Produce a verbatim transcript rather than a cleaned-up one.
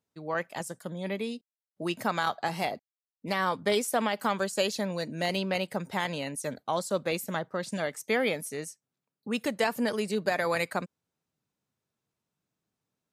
work as a community, we come out ahead. Now, based on my conversation with many, many companions and also based on my personal experiences, we could definitely do better when it comes